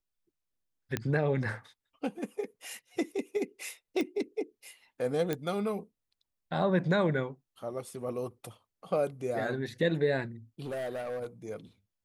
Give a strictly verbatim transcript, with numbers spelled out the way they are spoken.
بتنونو. يعني هي بتنونو. اه بتنونو. خلاص يبقى القطة. ودي يا يعني عم. مش كلب يعني. لا لا ودي يلا.